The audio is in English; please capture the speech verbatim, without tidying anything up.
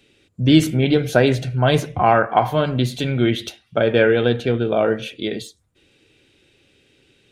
These medium-sized mice are often distinguished by their relatively large ears.